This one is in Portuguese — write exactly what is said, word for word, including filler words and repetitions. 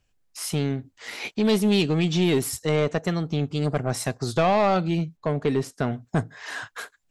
Sim. E mas, amigo, me diz, é, tá tendo um tempinho pra passear com os dog? Como que eles estão?